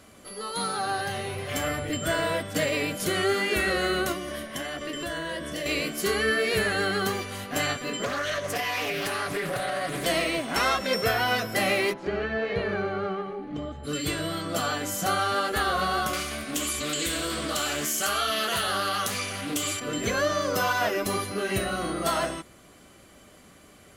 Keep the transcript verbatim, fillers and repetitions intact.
Happy birthday to you. Happy birthday to you. Happy birthday, happy birthday, happy birthday to you. Mutlu yıllar sana. Mutlu yıllar sana. Mutlu yıllar, mutlu yıllar.